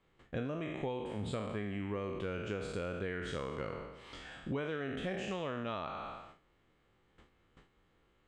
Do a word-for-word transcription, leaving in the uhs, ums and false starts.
And let me quote from something you wrote uh, just a day or so ago. Whether intentional or not,